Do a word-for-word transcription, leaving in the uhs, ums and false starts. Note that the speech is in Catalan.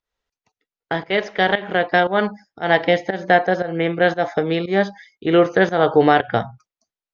Aquests càrrecs recauen en aquestes dates en membres de famílies il·lustres de la comarca.